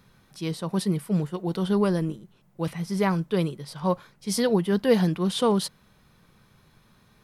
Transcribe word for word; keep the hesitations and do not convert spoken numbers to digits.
接受，或是你父母说我都是为了你，我才是这样对你的时候，其实我觉得对很多受